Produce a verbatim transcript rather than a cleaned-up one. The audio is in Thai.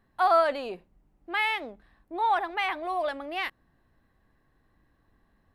เออดิแม่งโง่ทั้งแม่ทั้งลูกเลยมึงเนี่ย